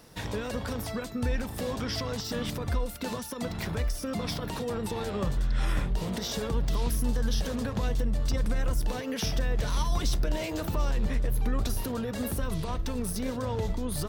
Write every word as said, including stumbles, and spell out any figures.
Ja, du kannst rappen, ey, du Vogelscheuche. Ich verkauf dir Wasser mit Quecksilber statt Kohlensäure. Und ich höre draußen deine Stimmgewalt, denn dir hat wer das Bein gestellt. Au, ich bin hingefallen. Jetzt blutest du, Lebenserwartung Zero.